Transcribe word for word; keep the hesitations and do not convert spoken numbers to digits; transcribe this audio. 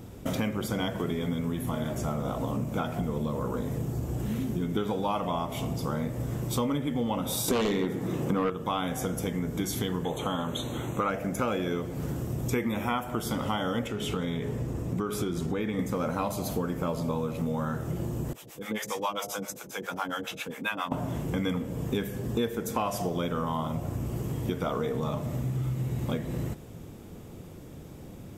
ten percent equity and then refinance out of that loan back into a lower rate. You know, there's a lot of options, right? So many people want to save in order to buy instead of taking the disfavorable terms, but I can tell you, taking a half percent higher interest rate versus waiting until that house is forty thousand dollars more, it makes a lot of sense to take the higher interest rate now, and then if if it's possible later on, get that rate low. Like,